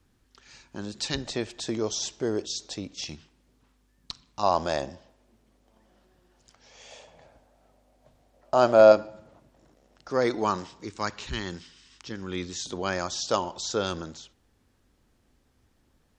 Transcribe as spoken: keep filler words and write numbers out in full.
and attentive to your Spirit's teaching. Amen. I'm a great one, if I can. Generally, this is the way I start sermons.